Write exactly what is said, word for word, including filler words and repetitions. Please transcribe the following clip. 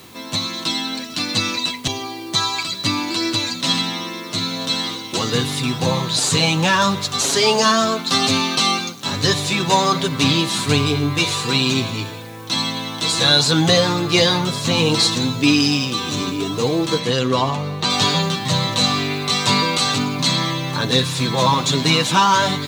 Well, if you want to sing out, sing out. And if you want to be free, be free. There's a million things to be, you know that there are. And if you want to live high,